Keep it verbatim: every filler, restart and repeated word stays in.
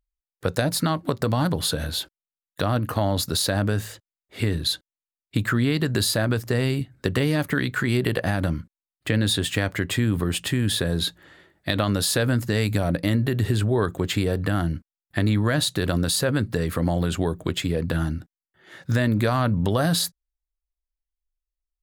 But that's not what the Bible says. God calls the Sabbath His. He created the Sabbath day the day after He created Adam. Genesis chapter two, verse two says, "And on the seventh day God ended His work which He had done, and He rested on the seventh day from all His work which He had done. Then God blessed